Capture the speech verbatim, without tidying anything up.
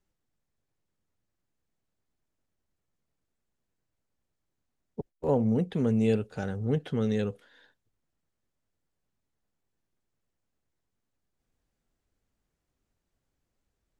Pô, muito maneiro, cara, muito maneiro.